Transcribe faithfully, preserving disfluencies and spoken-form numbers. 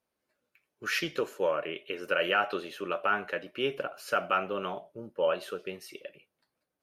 Uscito fuori e sdraiatosi sulla panca di pietra, s'abbandonò un po' ai suoi pensieri.